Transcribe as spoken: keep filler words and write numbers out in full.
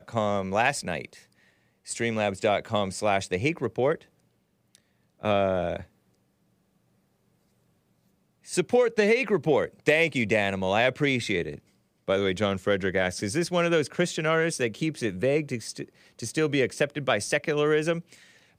com last night, streamlabs.com slash the Hake Report. Uh, support the Hake Report. Thank you, Danimal. I appreciate it. By the way, John Frederick asks, is this one of those Christian artists that keeps it vague to, st- to still be accepted by secularism?